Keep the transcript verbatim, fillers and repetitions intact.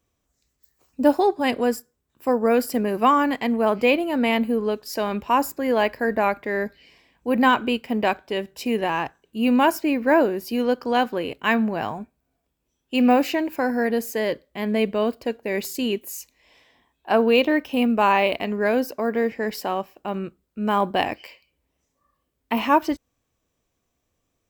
The whole point was for Rose to move on, and while dating a man who looked so impossibly like her doctor would not be conducive to that. You must be Rose. You look lovely. I'm Will. He motioned for her to sit, and they both took their seats. A waiter came by, and Rose ordered herself a Malbec. I have to